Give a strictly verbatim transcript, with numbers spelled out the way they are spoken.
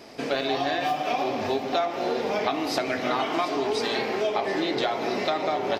पहले है उपभोक्ता को हम संगठनात्मक रूप से अपनी जागरूकता का